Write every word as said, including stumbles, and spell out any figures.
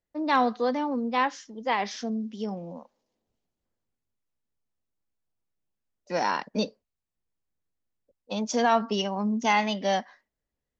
跟你讲，我昨天我们家鼠仔生病了。对啊，你你知道比我们家那个